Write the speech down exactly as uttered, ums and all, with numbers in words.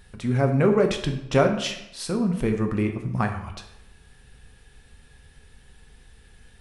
but you have no right to judge so unfavorably of my heart.